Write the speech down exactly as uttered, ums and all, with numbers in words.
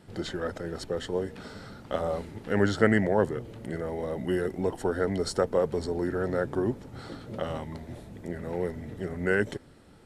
This year, I think, especially. Um, and we're just going to need more of it. You know, uh, we look for him to step up as a leader in that group. Um, you know, and, you know, Nick.